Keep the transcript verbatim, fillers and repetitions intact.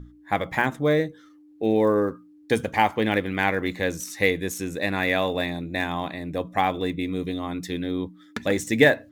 have a pathway, or does the pathway not even matter because, hey, this is N I L land now, and they'll probably be moving on to a new place to get